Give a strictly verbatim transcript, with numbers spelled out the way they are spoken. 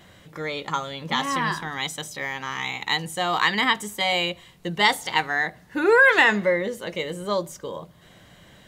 great Halloween costumes yeah. for my sister and I. And so I'm gonna have to say the best ever. Who remembers? Okay, this is old school.